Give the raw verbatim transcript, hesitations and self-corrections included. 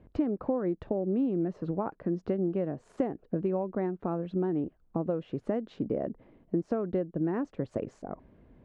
Tim Corey told me Missus Watkins didn't get a cent of the old grandfather's money, although she said she did, and so did the master say so.